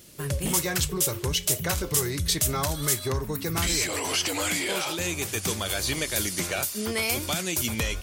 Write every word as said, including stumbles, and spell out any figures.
Είμαι ο Γιάννης Πλούταρχος και κάθε πρωί ξυπνάω με Γιώργο και Μαρία. Γιώργος και Μαρία. Πώς λέγεται το μαγαζί με καλλιτικά? Ναι. Που πάνε γυναίκες